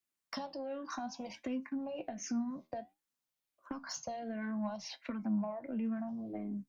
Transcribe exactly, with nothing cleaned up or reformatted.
Caldwell has mistakenly assumed that Hochstetler was furthermore liberal than